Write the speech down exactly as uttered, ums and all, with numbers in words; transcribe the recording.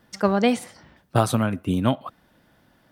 ちこぼです。パーソナリティの